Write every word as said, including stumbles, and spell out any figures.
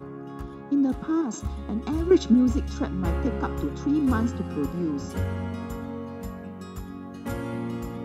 In the past, an average music track might take up to three months to produce.